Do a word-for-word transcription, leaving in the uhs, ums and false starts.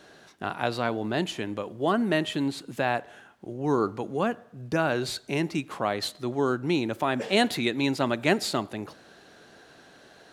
uh, as I will mention, but one mentions that word. But what does Antichrist, the word, mean? If I'm anti, it means I'm against something.